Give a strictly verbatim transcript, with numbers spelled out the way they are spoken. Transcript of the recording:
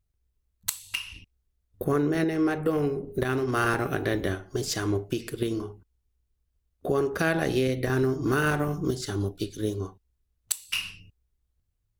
Kwon mene madong dano maro adada me chamo pig ringo. Kwon kala ye dano maro me chamo pig ringo.